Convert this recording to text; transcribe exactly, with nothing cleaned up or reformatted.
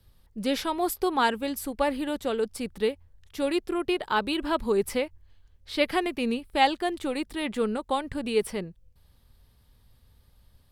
যে সমস্ত Marvel superhero চলচ্চিত্রে চরিত্রটির আবির্ভাব হয়েছে, সেখানে তিনি ফ্যালকন চরিত্রের জন্য কণ্ঠ দিয়েছেন।